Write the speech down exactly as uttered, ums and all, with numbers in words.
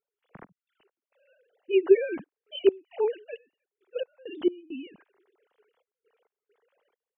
Игра – симфонное наслаждение.